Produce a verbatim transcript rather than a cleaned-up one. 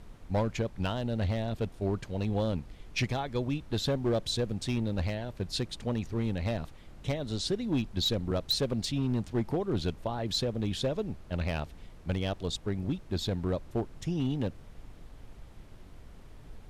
March up nine and a half at four twenty-one. Chicago wheat December up seventeen and a half at six twenty-three and a half. Kansas City wheat December up seventeen and three quarters at five seventy-seven and a half. Minneapolis spring wheat December up fourteen at